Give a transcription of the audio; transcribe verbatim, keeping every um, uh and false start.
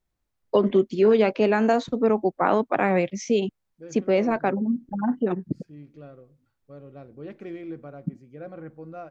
con tu tío, ya que él anda súper ocupado para ver si, si puede sacar Definitivamente. un espacio. Sí, claro. Bueno, dale, voy a escribirle para que siquiera me responda